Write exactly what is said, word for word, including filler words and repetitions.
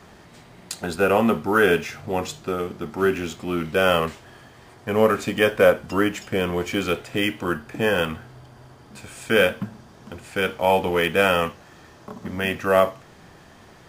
is that on the bridge, once the, the bridge is glued down, in order to get that bridge pin, which is a tapered pin, to fit and fit all the way down, you may drop